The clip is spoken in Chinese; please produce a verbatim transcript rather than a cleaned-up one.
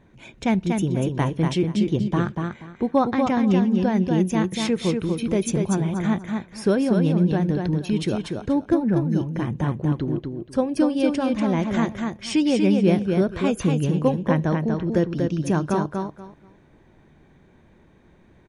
占比仅为百分之一点八。不过，按照年龄段叠加是否独居的情况来看，所有年龄段的独居者都更容易感到孤独。从就业状态来看，失业人员和派遣员工感到孤独的比例较高。